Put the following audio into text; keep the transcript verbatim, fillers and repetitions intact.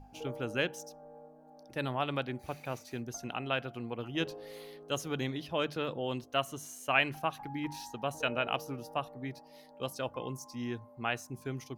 Stümpfler selbst, der normal immer den Podcast hier ein bisschen anleitet und moderiert. Das übernehme ich heute und das ist sein Fachgebiet. Sebastian, dein absolutes Fachgebiet. Du hast ja auch bei uns die meisten Firmenstrukturen